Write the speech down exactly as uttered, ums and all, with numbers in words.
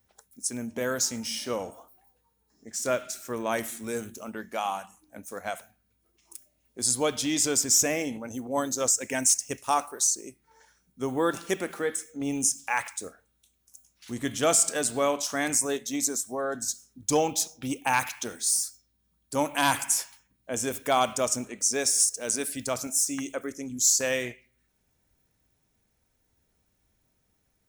It's an embarrassing show, except for life lived under God and for heaven. This is what Jesus is saying when he warns us against hypocrisy. The word hypocrite means actor. We could just as well translate Jesus' words, don't be actors. Don't act as if God doesn't exist, as if he doesn't see everything you say.